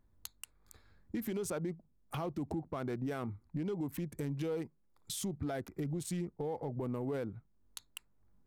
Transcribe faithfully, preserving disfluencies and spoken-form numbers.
if you no sabi how to cook pounded yam you no go fit enjoy soup like egusi or ogbono well.